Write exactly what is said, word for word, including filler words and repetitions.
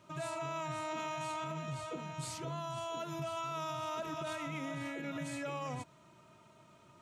شالlar